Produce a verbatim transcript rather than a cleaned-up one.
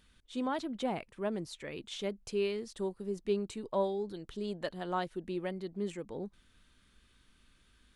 She might object, remonstrate, shed tears, talk of his being too old, and plead that her life would be rendered miserable.